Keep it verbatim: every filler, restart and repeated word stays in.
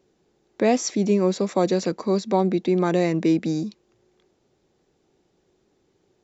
breastfeeding also forges a close bond between mother and baby